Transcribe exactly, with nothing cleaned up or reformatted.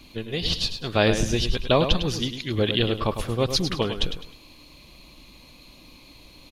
nicht, weil sie sich mit lauter Musik über ihre Kopfhörer zudröhnte.